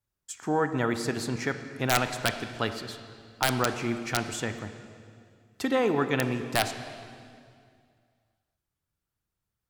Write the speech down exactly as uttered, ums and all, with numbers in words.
Extraordinary citizenship in unexpected places. I'm Rajiv Chandrasekharan. Today we're going to meet Desmond.